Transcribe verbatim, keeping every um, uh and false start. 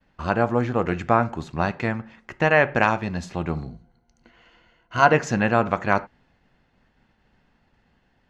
Hada vložilo do džbánku s mlékem, které právě neslo domů. Hádek se nedal dvakrát